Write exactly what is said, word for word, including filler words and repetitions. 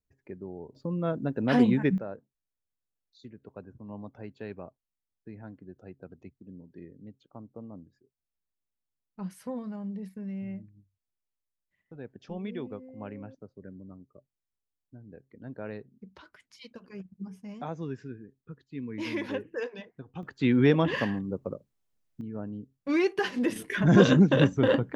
ですけど、そんな、なんか鍋はいはい。茹でた汁とかでそのまま炊いちゃえば、炊飯器で炊いたらできるので、めっちゃ簡単なんですよ。あ、そうなんですね。うん。ただやっぱ調味料が困りまえー、した、それもなんか。なんだっけ、なんかあれ、えパクチーとかいりません？ あ、そうです、そうです。パクチーもいるいまんで、すよね。なんかパクチー植えましたもんだから、庭に。植えたんですか？そうそうそう、パク